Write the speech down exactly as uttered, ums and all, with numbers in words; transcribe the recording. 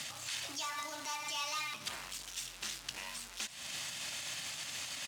Y apúntate a la...